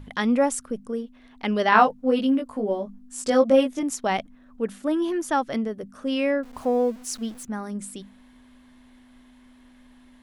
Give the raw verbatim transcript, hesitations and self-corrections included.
undressed quickly, and without waiting to cool, still bathed in sweat, would fling himself into the clear, cold, sweet-smelling sea.